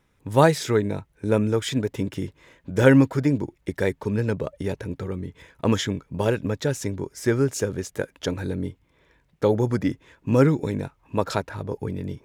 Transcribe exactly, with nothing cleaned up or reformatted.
ꯚꯥꯏꯁꯔꯣꯏꯅ ꯂꯝ ꯂꯧꯁꯤꯟꯕ ꯊꯤꯡꯈꯤ, ꯙꯔꯃ ꯈꯨꯗꯤꯡꯕꯨ ꯏꯀꯥꯏ ꯈꯨꯝꯅꯅꯕ ꯌꯥꯊꯪ ꯇꯧꯔꯝꯃꯤ ꯑꯃꯁꯨꯡ ꯚꯥꯔꯠ ꯃꯆꯥꯁꯤꯡꯕꯨ ꯁꯤꯚꯤꯜ ꯁꯔꯕꯤꯁꯇ ꯆꯪꯍꯜꯂꯝꯃꯤ, ꯇꯧꯕꯕꯨꯗꯤ ꯃꯔꯨꯑꯣꯏꯅ ꯃꯈꯥ ꯊꯥꯕ ꯑꯣꯏꯅꯅꯤ꯫